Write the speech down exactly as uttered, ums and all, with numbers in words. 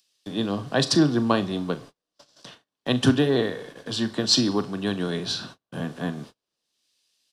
You know, I still remind him, but and today, as you can see, what Munyonyo is, and and